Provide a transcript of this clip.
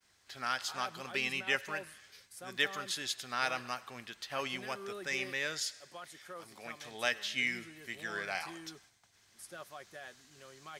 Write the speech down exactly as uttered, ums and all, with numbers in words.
Tonight's not going to be any different. The difference is tonight I'm not going to tell you what the theme is. I'm going to let you figure it out. Stuff like that, you know, you might